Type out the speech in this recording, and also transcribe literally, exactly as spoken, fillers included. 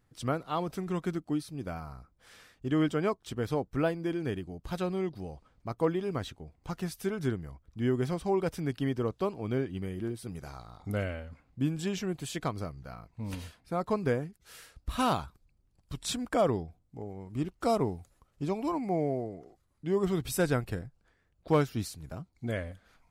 하지만 아무튼 그렇게 듣고 있습니다. 일요일 저녁 집에서 블라인드를 내리고 파전을 구워 막걸리를 마시고 팟캐스트를 들으며 뉴욕에서 서울 같은 느낌이 들었던 오늘 이메일을 씁니다. 네. 민지 슈미트 씨 감사합니다. 음. 생각컨대 파, 부침가루, 뭐 밀가루 이 정도는 뭐 뉴욕에서도 비싸지 않게 구할 수 있습니다. 네.